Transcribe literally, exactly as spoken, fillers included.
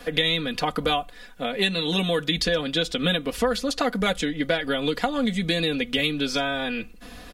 game and talk about uh, it in a little more detail in just a minute. But first, let's talk about your, your background. Luke, how long have you been in the game design